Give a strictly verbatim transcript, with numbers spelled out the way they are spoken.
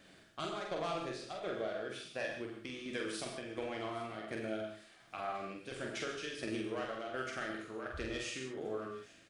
Unlike a lot of his other letters that would be, there was something going on like in the um, different churches, and he would write a letter trying to correct an issue or